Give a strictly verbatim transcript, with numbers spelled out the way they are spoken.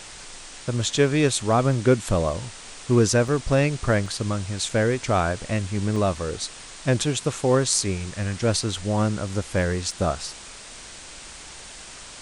The mischievous Robin Goodfellow, who is ever playing pranks among his fairy tribe and human lovers, enters the forest scene and addresses one of the fairies thus.